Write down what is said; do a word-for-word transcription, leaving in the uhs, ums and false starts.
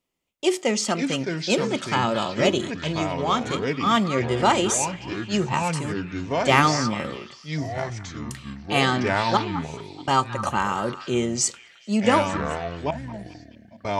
If there's something if there's in something the cloud already the and cloud you want it on your device, you have to device, download. You have to and download. About the cloud is you don't.